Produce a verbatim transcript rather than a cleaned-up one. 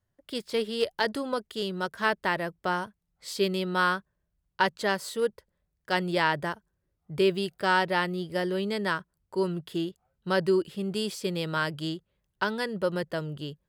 ꯆꯍꯤ ꯑꯗꯨꯃꯛꯀꯤ ꯃꯈꯥꯇꯥꯔꯛꯄ ꯁꯤꯅꯦꯃꯥ ꯑꯆꯁꯨꯠ ꯀꯟꯌꯥꯗ ꯗꯦꯕꯤꯀꯥ ꯔꯥꯅꯤꯒ ꯂꯣꯏꯅꯅ ꯀꯨꯝꯈꯤ, ꯃꯗꯨ ꯍꯤꯟꯗꯤ ꯁꯤꯅꯦꯃꯥꯒꯤ ꯑꯉꯟꯕ ꯃꯇꯝꯒꯤ